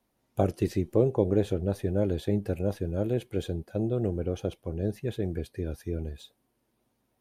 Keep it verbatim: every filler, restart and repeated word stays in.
Participó en congresos nacionales e internacionales presentando numerosas ponencias e investigaciones.